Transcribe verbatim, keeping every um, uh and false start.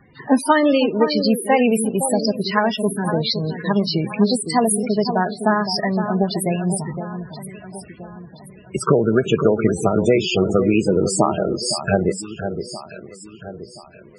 And finally, Richard, you fairly recently set up a charitable foundation, haven't you? Can you just tell us a little bit about that and, and what it aims at? It's called the Richard Dawkins Foundation for Reason and Science, and it's, and it's, and it's, and it's, and it's